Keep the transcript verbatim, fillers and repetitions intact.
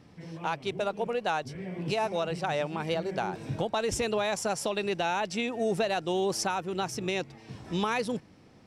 aqui pela comunidade, que agora já é uma realidade. Comparecendo a essa solenidade, o vereador Sávio Nascimento, mais um